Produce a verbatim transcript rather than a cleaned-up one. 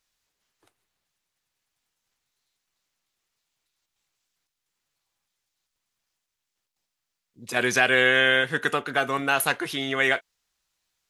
ジャルジャル、福徳がどんな作品を描